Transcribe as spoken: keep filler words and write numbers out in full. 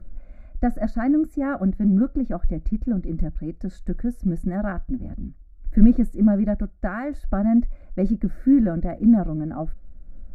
Das Erscheinungsjahr und wenn möglich auch der Titel und Interpret des Stückes müssen erraten werden. Für mich ist immer wieder total spannend, welche Gefühle und Erinnerungen auf